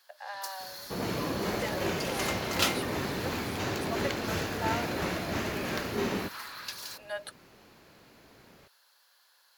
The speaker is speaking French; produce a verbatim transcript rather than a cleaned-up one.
Hem, le dernier qui s'est fait sur mesure, parce qu'en fait notre cloud, heu, notre